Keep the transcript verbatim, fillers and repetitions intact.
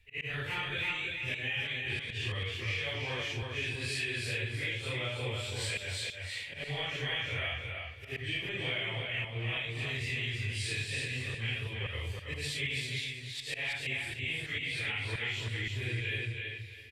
In our company, Dynamic Business Growth, we show our businesses that reach the level of success and want to wrap it up. They're doing well and would like to continue consistent incremental growth. This means staff needs to increase in operational visibility.